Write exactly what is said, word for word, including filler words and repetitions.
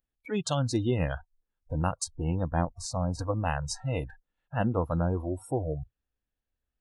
three times a year, the nut being about the size of a man's head and of an oval form.